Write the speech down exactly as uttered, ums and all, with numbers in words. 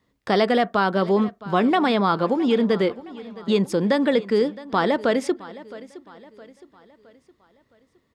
கலகலப்பாகவும் வண்ணமயமாகவும் இருந்தது. என் சொந்தங்களுக்கு பல பரிசு